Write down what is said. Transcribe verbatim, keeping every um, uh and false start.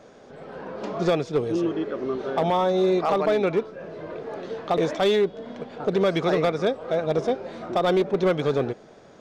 পূজা অনুষ্ঠিত হৈ আছে আমাৰ এই কালপানী নদীত কালি স্থায়ী প্ৰতিমা বিসৰ্জন ঘাট আছে ঘাট আছে তাত আমি প্ৰতিমা বিসৰ্জন দিম